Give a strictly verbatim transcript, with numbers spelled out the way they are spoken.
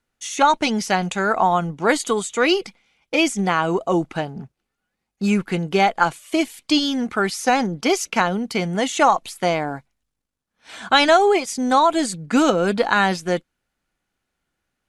shopping centre on Bristol Street is now open. You can get a fifteen percent discount in the shops there. I know it's not as good as the